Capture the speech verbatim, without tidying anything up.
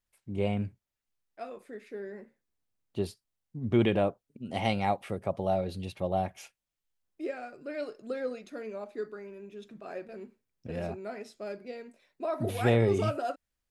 game. Oh, for sure. Just boot it up, hang out for a couple hours and just relax. Yeah, literally, literally turning off your brain and just vibing. It is a Yeah. nice vibe game. Marvel Rivals on Very. the